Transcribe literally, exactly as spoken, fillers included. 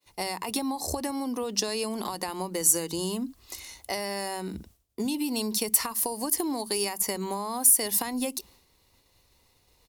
اگه ما خودمون رو جای اون آدما بذاریم میبینیم که تفاوت موقعیت ما صرفاً یک